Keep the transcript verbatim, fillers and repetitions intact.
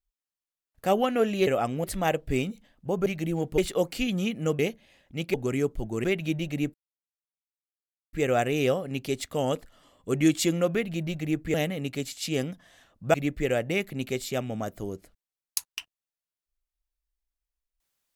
Kawuono liero ang'wech mar piny bobe digri mopogore nikech okinyi nobe nikech opogore opogore bed gi digri piero ariyo nikech koth, odiechieng' nobed gi digri piero ang'wen nikech chieng', bang' digri piero adek nikech yamo mathoth.